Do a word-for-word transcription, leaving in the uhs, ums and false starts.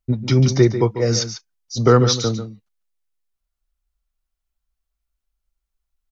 in the Domesday Book as Sbermestun.